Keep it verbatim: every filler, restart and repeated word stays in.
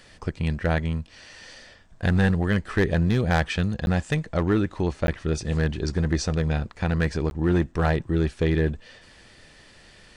clicking and dragging. And then we're going to create a new action, and I think a really cool effect for this image is going to be something that kind of makes it look really bright, really faded.